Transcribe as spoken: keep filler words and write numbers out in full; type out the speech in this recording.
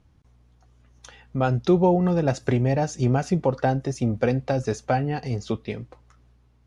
Mantuvo una de las primeras y más importantes imprentas de España en su tiempo.